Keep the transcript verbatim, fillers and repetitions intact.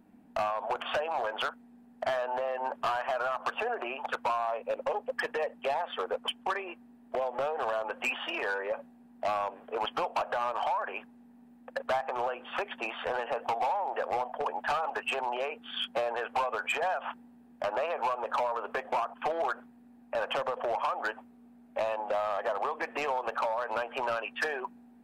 um, with the same Windsor. And then I had an opportunity to buy an Opel Kadett gasser that was pretty well known around the D C area. Um, it was built by Don Hardy back in the late sixties, and it had belonged at one point in time to Jim Yates and his brother Jeff, and they had run the car with a big block Ford and a Turbo four hundred, and uh, I got a real good deal on the car in nineteen ninety-two,